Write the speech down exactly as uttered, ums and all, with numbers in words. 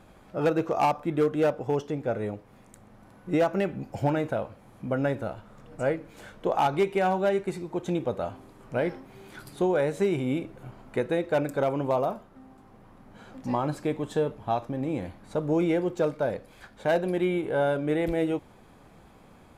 अगर देखो आपकी ड्यूटी आप होस्टिंग कर रहे हो, ये आपने होना ही था, बढ़ना ही था, राइट। तो आगे क्या होगा ये किसी को कुछ नहीं पता, राइट। सो ऐसे ही कहते हैं कर्ण करावन वाला मानस के कुछ हाथ में नहीं है, सब वही है, वो चलता है। शायद मेरी आ, मेरे में जो